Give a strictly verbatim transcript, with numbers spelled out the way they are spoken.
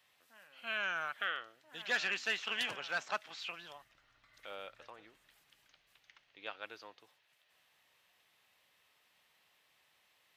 Les gars, j'ai réussi à y survivre, j'ai la strat pour survivre. Euh, attends, il est où? Les gars, regardez aux alentours.